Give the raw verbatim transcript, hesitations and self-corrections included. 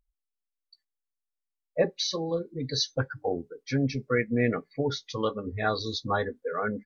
Absolutely despicable that gingerbread men are forced to live in houses made of their own